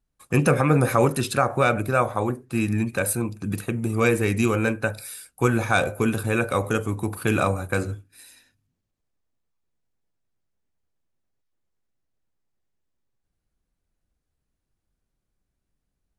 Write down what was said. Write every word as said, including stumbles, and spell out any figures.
انت محمد ما حاولتش تلعب كوره قبل كده، او حاولت اللي انت اساسا بتحب هوايه زي دي، ولا انت كل ح... كل خيالك او كده في ركوب خيل او هكذا؟